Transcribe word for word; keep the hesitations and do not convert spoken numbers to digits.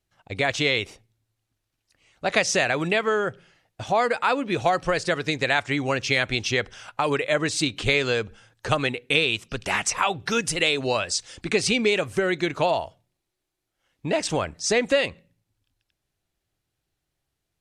I got you eighth. Like I said, I would never hard. I would be hard pressed to ever think that after he won a championship, I would ever see Caleb come in eighth. But that's how good today was because he made a very good call. Next one, same thing.